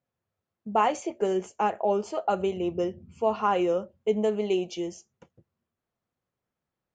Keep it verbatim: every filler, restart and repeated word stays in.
Bicycles are also available for hire in the villages.